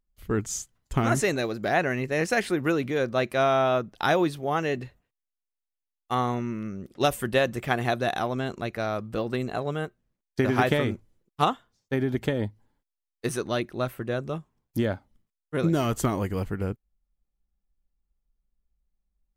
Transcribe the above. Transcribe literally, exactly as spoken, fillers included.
for its time. I'm not saying that was bad or anything. It's actually really good. Like, uh, I always wanted um, Left four Dead to kind of have that element, like a building element. State of Decay. From... Huh? State of Decay. Is it like Left four Dead, though? Yeah. Really? No, it's not like Left four Dead.